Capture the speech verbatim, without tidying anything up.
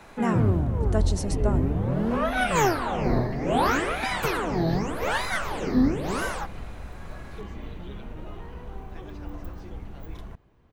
Now, the Duchess is done.